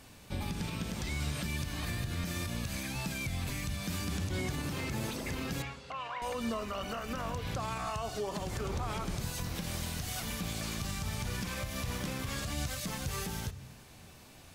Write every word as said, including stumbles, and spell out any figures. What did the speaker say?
Oh no no no no！ 大火好可怕！